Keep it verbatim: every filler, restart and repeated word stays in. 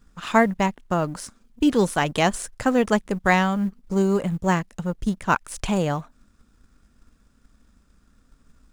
hard-backed bugs, beetles, I guess, colored like the brown, blue, and black of a peacock's tail.